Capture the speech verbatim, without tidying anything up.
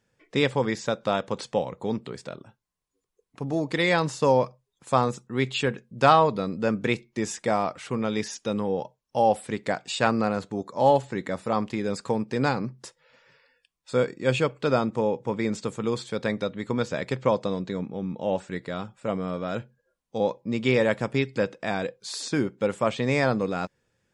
Det får vi sätta på ett sparkonto istället. På bokrean så fanns Richard Dowden, den brittiska journalisten och Afrika-kännarens bok Afrika, framtidens kontinent. Så jag köpte den på, på vinst och förlust, för jag tänkte att vi kommer säkert prata någonting om, om Afrika framöver. Och Nigeria-kapitlet är superfascinerande att läsa.